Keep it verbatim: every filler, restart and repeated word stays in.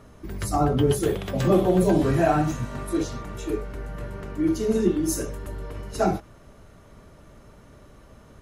杀人未遂，恐吓公众危害安全罪行明确，于今日一审向